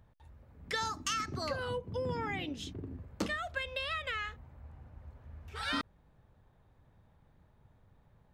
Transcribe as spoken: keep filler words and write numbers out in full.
Go apple! Go orange! Go banana!